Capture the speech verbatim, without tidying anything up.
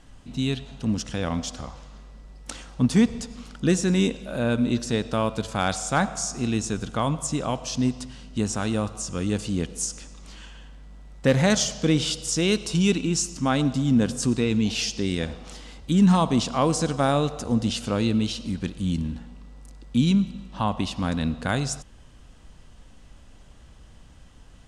Dir, du musst keine Angst haben. Und heute lese ich, ähm, ihr seht hier den Vers sechs, ich lese den ganzen Abschnitt Jesaja zweiundvierzig. Der Herr spricht, seht, hier ist mein Diener, zu dem ich stehe. Ihn habe ich auserwählt und ich freue mich über ihn. Ihm habe ich meinen Geist